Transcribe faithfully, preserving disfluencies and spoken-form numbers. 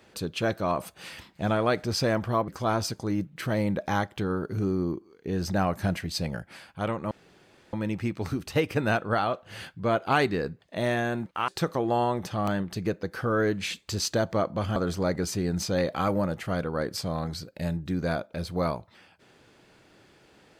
to Chekhov. And I like to say I'm probably a classically trained actor who is now a country singer. I don't know many people who've taken that route, but I did. And I took a long time to get the courage to step up behind others' legacy and say, I want to try to write songs and do that as well.